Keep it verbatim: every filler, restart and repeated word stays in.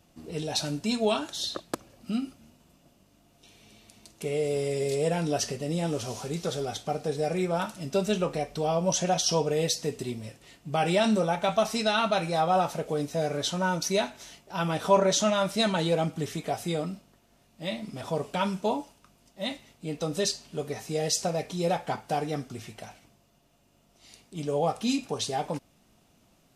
en las antiguas, ¿m? que eran las que tenían los agujeritos en las partes de arriba, entonces lo que actuábamos era sobre este trimmer. Variando la capacidad, variaba la frecuencia de resonancia, a mejor resonancia, mayor amplificación, ¿eh? mejor campo, ¿eh? y entonces lo que hacía esta de aquí era captar y amplificar. Y luego aquí, pues ya...